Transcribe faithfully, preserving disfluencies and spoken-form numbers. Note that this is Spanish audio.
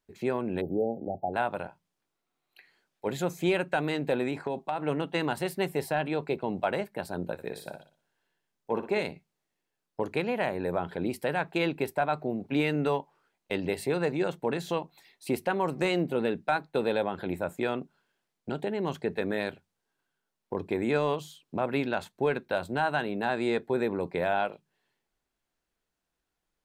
le dio la palabra. Por eso ciertamente le dijo: Pablo, no temas, es necesario que comparezcas ante César. ¿Por qué? Porque él era el evangelista, era aquel que estaba cumpliendo el deseo de Dios. Por eso, si estamos dentro del pacto de la evangelización, no tenemos que temer, porque Dios va a abrir las puertas, nada ni nadie puede bloquear